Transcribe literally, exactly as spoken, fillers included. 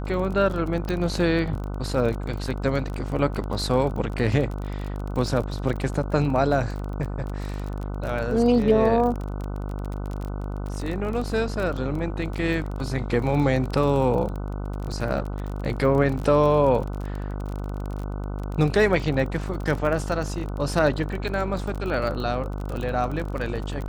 qué onda, realmente no sé, o sea, exactamente qué fue lo que pasó, porque, o sea, pues porque está tan mala. La verdad es Ni que yo. sí, no lo sé, o sea, realmente en qué, pues en qué momento, o sea, en qué momento nunca imaginé que, fue, que fuera a estar así. O sea, yo creo que nada más fue tolera- la- tolerable por el hecho de